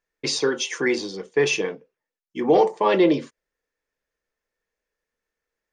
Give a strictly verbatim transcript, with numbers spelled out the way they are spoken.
search trees is efficient, you won't find any